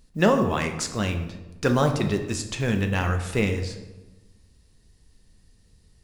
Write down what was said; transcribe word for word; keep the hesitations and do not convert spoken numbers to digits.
"No," I exclaimed, delighted at this turn in our affairs.